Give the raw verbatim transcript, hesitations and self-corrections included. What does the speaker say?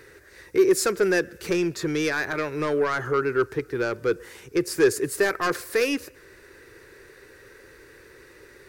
It's something that came to me. I, I don't know where I heard it or picked it up, but it's this. It's that our faith